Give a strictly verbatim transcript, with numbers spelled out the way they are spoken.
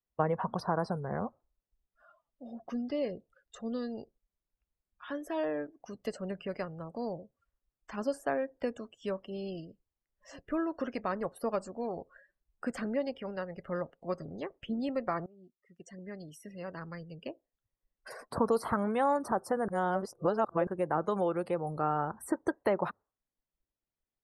많이 받고 잘하셨나요? 어, 근데 저는 한 살 그때 전혀 기억이 안 나고 다섯 살 때도 기억이 별로 그렇게 많이 없어가지고 그 장면이 기억나는 게 별로 없거든요. 비님은 많이 그게 장면이 있으세요? 남아있는 게? 저도 장면 자체는 그냥 뭐가 그게 나도 모르게 뭔가 습득되고